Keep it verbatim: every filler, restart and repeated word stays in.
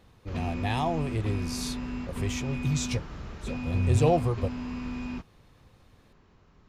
Uh, now it is officially Easter. So it is over, but